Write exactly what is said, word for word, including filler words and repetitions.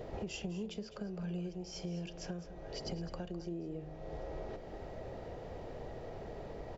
ишемическая болезнь сердца, стенокардия.